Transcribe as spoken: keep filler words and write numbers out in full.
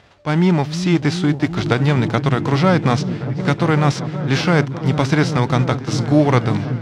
Помимо всей этой суеты каждодневной, которая окружает нас и которая нас лишает непосредственного контакта с городом,